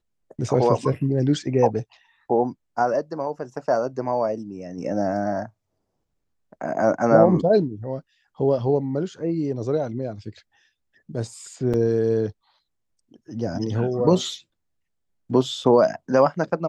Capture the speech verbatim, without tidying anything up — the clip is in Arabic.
ده سؤال هو فلسفي بص، ملوش هو إجابة. هو على قد ما هو فلسفي على قد ما هو علمي. يعني انا انا لا هو مش أنا- علمي، هو هو هو ملوش أي نظرية علمية على فكرة. بس آه، يعني هو بص بص هو لو احنا خدنا